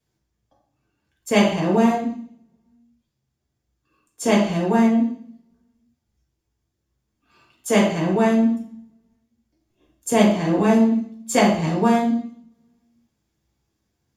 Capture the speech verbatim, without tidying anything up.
在台湾，在台湾，在台湾，在台湾，在台湾。